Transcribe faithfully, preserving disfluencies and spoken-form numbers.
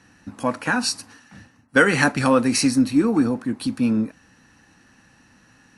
podcast. Very happy holiday season to you. We hope you're keeping